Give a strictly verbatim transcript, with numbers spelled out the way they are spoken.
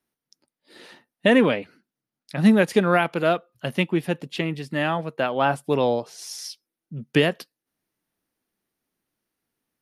Anyway, I think that's going to wrap it up. I think we've hit the changes now with that last little bit.